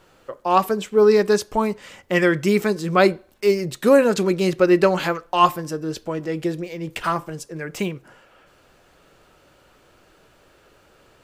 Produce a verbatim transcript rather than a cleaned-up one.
offense really at this point, and their defense might it's good enough to win games, but they don't have an offense at this point that gives me any confidence in their team.